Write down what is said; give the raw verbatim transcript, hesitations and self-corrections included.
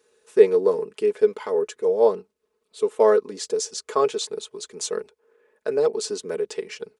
thing alone gave him power to go on, so far at least as his consciousness was concerned, and that was his meditation.